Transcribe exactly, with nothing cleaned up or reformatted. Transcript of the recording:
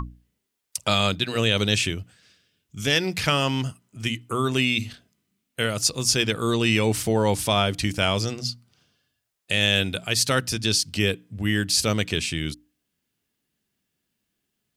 Uh, didn't really have an issue. Then come the early, let's, let's say the early oh four, oh five, two thousands. And I start to just get weird stomach issues.